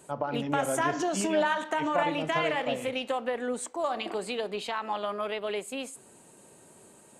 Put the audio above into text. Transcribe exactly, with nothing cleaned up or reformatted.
Il passaggio sull'alta moralità era riferito a Berlusconi, così lo diciamo all'onorevole Sisto.